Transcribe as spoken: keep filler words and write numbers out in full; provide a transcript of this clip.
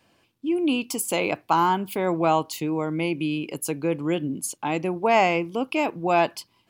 You need to say a fond farewell to, or maybe it's a good riddance. Either way, look at what